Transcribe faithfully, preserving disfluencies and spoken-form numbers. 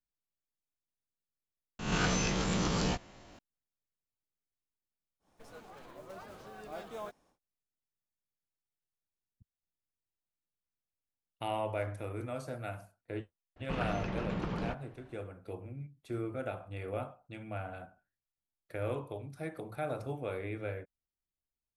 Ờ, bạn thử nói xem nè, kiểu như là cái loại trinh thám thì trước giờ mình cũng chưa có đọc nhiều á, nhưng mà kiểu cũng thấy cũng khá là thú vị về